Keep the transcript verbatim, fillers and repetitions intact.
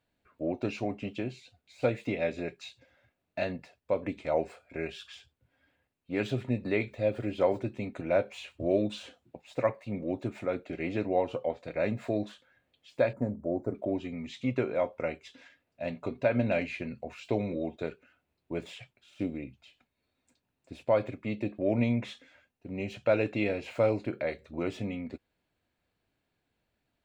water shortages, safety hazards, and public health risks. Years of neglect have resulted in collapsed walls, obstructing water flow to reservoirs after rainfalls, stagnant water causing mosquito outbreaks, and contamination of stormwater with sewage. Despite repeated warnings, the municipality has failed to act, worsening the